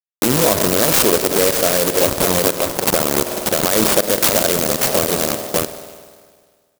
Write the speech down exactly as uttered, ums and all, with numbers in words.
Il nuoto non è solo poter fare il qualcuno, ma il saper fare il qualcuno.